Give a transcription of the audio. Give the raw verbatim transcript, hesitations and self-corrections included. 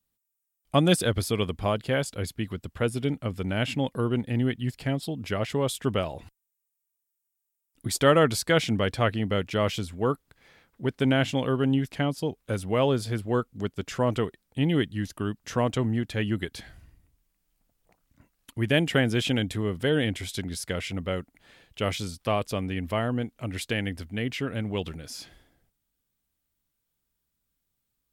On this episode of the podcast, I speak with the president of the National Urban Inuit Youth Council, Joshua Strobel. We start our discussion by talking about Josh's work with the National Urban Youth Council, as well as his work with the Toronto Inuit youth group, Toronto Mi'kmaq. We then transition into a very interesting discussion about Josh's thoughts on the environment, understandings of nature, and wilderness.